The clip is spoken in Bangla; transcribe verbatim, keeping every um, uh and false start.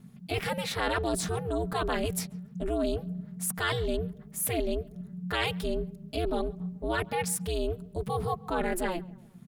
এখানে সারা বছর নৌকা বাইচ, রোয়িং, স্কাললিং, সেলিং, কায়াকিং এবং ওয়াটার স্কিইং উপভোগ করা যায়।